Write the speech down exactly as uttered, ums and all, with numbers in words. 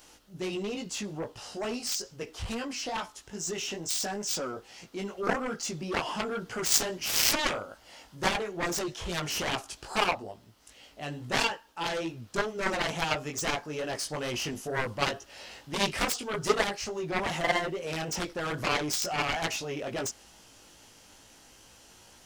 they needed to replace the camshaft position sensor in order to be one hundred percent sure that it was a camshaft problem. And that I don't know that I have exactly an explanation for, but the customer did actually go ahead and take their advice, uh, actually against